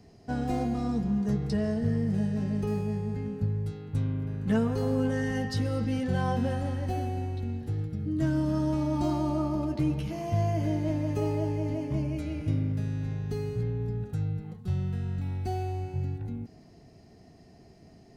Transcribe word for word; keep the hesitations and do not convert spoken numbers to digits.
Among the dead, know that your beloved no decay.